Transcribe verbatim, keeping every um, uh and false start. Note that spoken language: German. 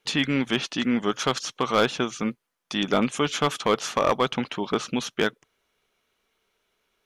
Die heutigen wichtigen Wirtschaftsbereiche sind die Landwirtschaft, Holzverarbeitung, Tourismus, Bergbau.